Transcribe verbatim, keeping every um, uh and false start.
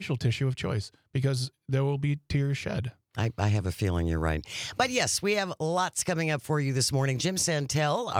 facial tissue of choice because there will be tears shed. I, I have a feeling you're right. But yes, we have lots coming up for you this morning. Jim Santel, our